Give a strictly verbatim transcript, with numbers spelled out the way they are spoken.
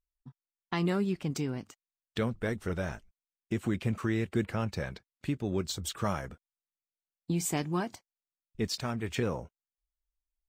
I know you can do it. Don't beg for that. If we can create good content, people would subscribe. You said what? It's time to chill.